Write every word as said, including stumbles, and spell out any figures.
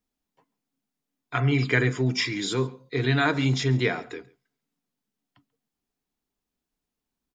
Amilcare fu ucciso e le navi incendiate.